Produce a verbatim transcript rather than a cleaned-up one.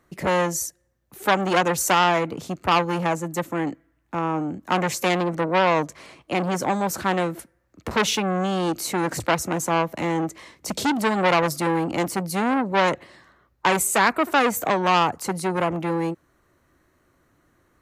because from the other side, he probably has a different um, understanding of the world, and he's almost kind of pushing me to express myself and to keep doing what I was doing and to do what I sacrificed a lot to do what I'm doing.